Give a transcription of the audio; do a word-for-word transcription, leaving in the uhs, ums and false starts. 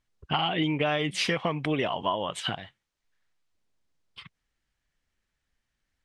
他应该切换不了吧？我猜。